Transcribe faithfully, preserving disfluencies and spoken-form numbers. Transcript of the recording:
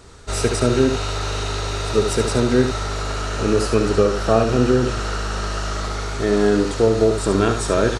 six hundred, it's about six hundred, and this one's about five hundred, and twelve volts on that side.